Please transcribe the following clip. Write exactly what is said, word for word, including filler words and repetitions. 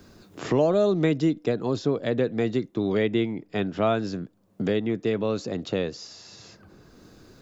Floral Magic can also add magic to wedding entrance venue tables and chairs.